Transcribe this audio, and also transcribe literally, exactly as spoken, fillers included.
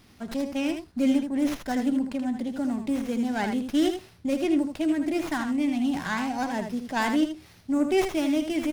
पहुंचे थे। दिल्ली पुलिस कल ही मुख्यमंत्री को नोटिस देने वाली थी, लेकिन मुख्यमंत्री सामने नहीं आए और अधिकारी नोटिस देने की